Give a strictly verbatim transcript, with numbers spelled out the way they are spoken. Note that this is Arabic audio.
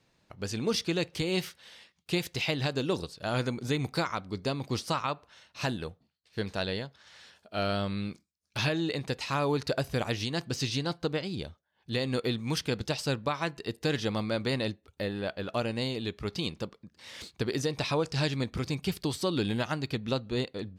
بس المشكلة كيف كيف تحل هذا اللغز. هذا زي مكعب قدامك وش صعب حله. فهمت علي؟ هل أنت تحاول تأثر على الجينات بس الجينات طبيعية، لأنه المشكلة بتحصل بعد الترجمة ما بين ال آر إن إيه للبروتين. طب طب إذا أنت حاولت تهاجم البروتين كيف توصل له؟ لأنه عندك البلاد